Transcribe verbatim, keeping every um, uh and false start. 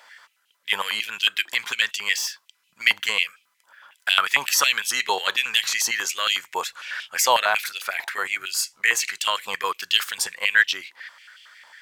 you know, even the, the implementing it mid-game. Um, I think Simon Zebo, I didn't actually see this live, but I saw it after the fact, where he was basically talking about the difference in energy